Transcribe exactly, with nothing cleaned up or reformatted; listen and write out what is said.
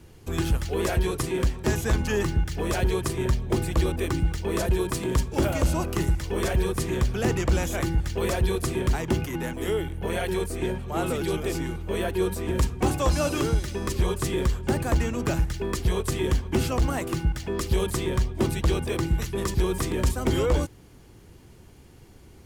Oya jó tiẹ̀. S M J. Oya jó tiẹ̀. Mo ti jó tèmi. Oya jó tiẹ̀. Òkè sókè. Oya jó tiẹ̀. Bless the blessing. Oya jó tiẹ̀. I B K dem. Oya jó tiẹ̀. Mo ti jó tèmi. Oya jó tiẹ̀. Pastor Biodun. Jó tiẹ̀. Mike Adenuga. Jó tiẹ̀. Bishop Mike. Jó tiẹ̀. Mo ti jó tèmi. Jó tiẹ̀.